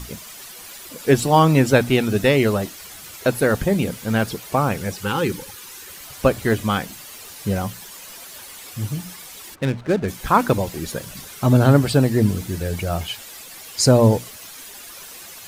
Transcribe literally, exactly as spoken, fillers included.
As long as at the end of the day, you're like, that's their opinion, and that's fine. That's valuable. But here's mine, you know? Mm-hmm. And it's good to talk about these things. I'm in one hundred percent agreement with you there, Josh. So